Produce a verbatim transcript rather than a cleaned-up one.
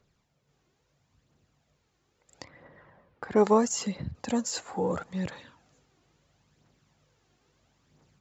кровати трансформеры